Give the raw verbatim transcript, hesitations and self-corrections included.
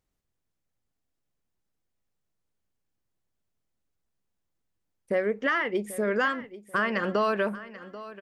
Tebrikler ilk sorudan. Aynen doğru.